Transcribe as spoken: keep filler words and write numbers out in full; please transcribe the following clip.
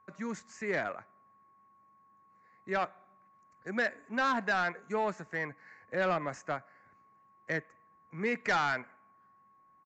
just siellä. Ja me nähdään Joosefin elämästä, että mikään